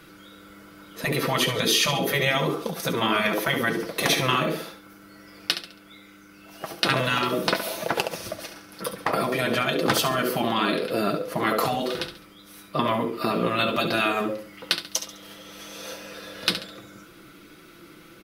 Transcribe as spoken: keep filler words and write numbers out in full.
Thank you for watching this short video of the, my favorite kitchen knife. And um, I hope you enjoyed. I'm sorry for my uh, for my cold. I'm a, I'm a little bit. Uh,